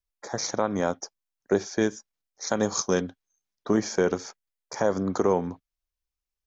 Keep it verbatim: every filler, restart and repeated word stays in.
Cellraniad, Ruffydd, Llanuwchlyn, Dwyffurf, Cefn Grwm.